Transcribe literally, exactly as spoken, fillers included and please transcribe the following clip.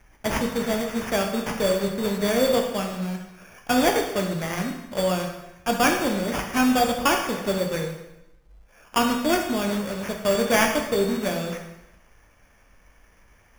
as she presented herself each day with the invariable formula, "A letter for you, ma'am," or "A bundle, miss, come by the parcels delivery." On the fourth morning it was a photograph of Baby Rose,